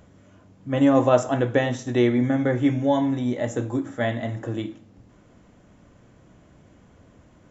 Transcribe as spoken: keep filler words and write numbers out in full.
Many of us on the bench today remember him warmly as a good friend and colleague